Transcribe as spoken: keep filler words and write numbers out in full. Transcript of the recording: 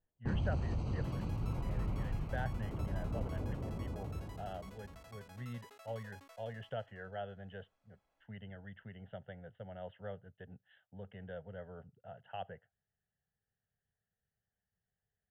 your stuff is different, and, and it's fascinating to me, and I love it. I wish more people um, would would read all your all your stuff here rather than just you know, tweeting or retweeting something that someone else wrote that didn't look into whatever uh, topic.